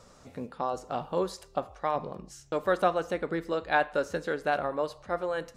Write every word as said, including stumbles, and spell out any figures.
It can cause a host of problems. So first off, let's take a brief look at the sensors that are most prevalent